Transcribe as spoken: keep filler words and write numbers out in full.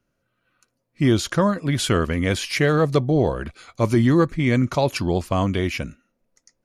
He is currently serving as chair of the board of the European Cultural Foundation.